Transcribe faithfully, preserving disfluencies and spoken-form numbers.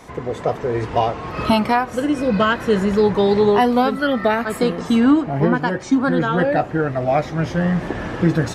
Stuff that he's bought. Handcuffs. Look at these little boxes. These little gold little. I love little boxes. Aren't they cute? Oh my god, two hundred dollars. Rick up here in the washing machine. He's doing